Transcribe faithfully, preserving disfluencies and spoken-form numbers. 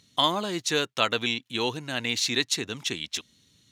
ആളയച്ച് തടവിൽ യോഹന്നാനെ ശിരച്ഛേദം ചെയ്യിച്ചു.